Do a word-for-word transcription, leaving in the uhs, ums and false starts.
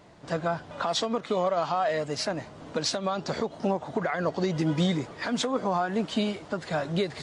taga kaasoo markii hore ahaa eedaysane balse maanta xukunka ku dhacay noqday dambiile xamse wuxuu ahaa ninkii dadka geedka